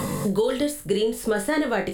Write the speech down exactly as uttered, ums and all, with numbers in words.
Golders green శ్మశాన వాటిక